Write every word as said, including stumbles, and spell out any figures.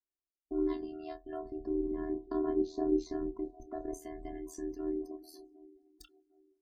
Una línea longitudinal amarilla brillante está presente en el centro del torso.